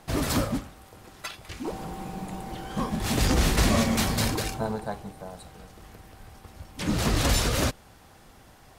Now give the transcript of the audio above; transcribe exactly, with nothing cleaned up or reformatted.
Time attacking fast.